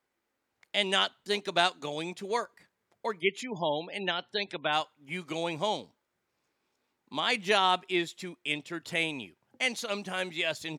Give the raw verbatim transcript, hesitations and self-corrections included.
and not think about going to work, or get you home and not think about you going home. My job is to entertain you. And sometimes, yes, in